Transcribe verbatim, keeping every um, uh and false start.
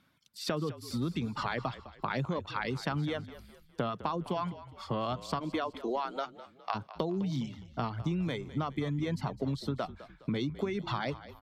叫做子品牌吧，白鹤牌香烟的包装和商标图案呢，啊，都以啊英美那边烟草公司的玫瑰牌